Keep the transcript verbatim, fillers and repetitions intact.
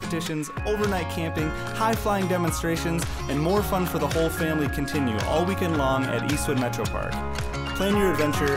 competitions, overnight camping, high-flying demonstrations, and more fun for the whole family continue all weekend long at Eastwood Metro Park. Plan your adventure